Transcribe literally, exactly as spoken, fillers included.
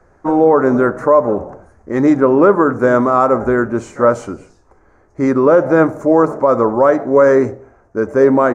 the Lord in their trouble, and he delivered them out of their distresses. He led them forth by the right way, that they might